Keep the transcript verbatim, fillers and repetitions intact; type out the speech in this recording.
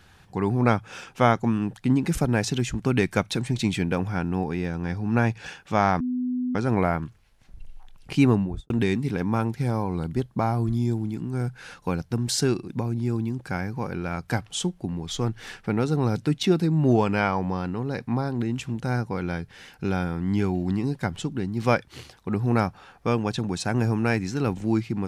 của đúng không nào? Và cùng những cái phần này sẽ được chúng tôi đề cập trong chương trình Chuyển động Hà Nội ngày hôm nay. Và nói rằng là khi mà mùa xuân đến thì lại mang theo là biết bao nhiêu những uh, gọi là tâm sự, bao nhiêu những cái gọi là cảm xúc của mùa xuân. Phải nói rằng là tôi chưa thấy mùa nào mà nó lại mang đến chúng ta gọi là là nhiều những cái cảm xúc đến như vậy, có đúng không nào? Vâng, và trong buổi sáng ngày hôm nay thì rất là vui khi mà